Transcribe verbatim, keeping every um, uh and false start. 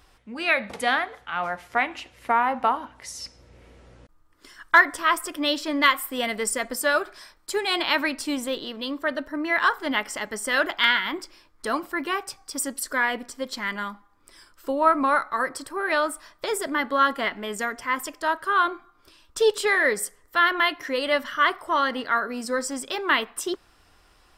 We are done our French fry box. Artastic Nation, that's the end of this episode. Tune in every Tuesday evening for the premiere of the next episode, and don't forget to subscribe to the channel. For more art tutorials, visit my blog at ms artastic dot com. Teachers, find my creative, high-quality art resources in my T